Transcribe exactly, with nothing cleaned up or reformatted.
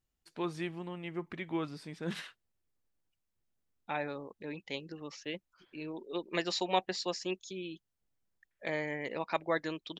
explosivo num nível perigoso, assim, sabe? Ah, eu, eu entendo você. Eu, eu- mas eu sou uma pessoa assim que é, eu acabo guardando tudo